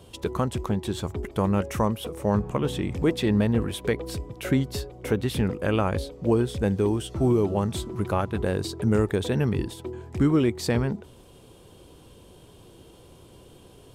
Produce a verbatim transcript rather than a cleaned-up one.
the consequences of Donald Trump's foreign policy, which in many respects treats traditional allies worse than those who were once regarded as America's enemies. We will examine